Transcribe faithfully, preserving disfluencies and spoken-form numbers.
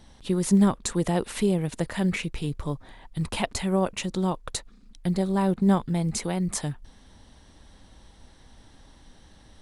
She was not without fear of the country people, and kept her orchard locked, and allowed not men to enter.